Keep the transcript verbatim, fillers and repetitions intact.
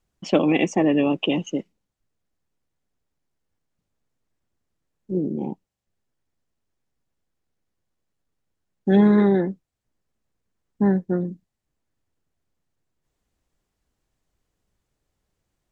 証明されるわけやし。いいね。うん。うん、うん。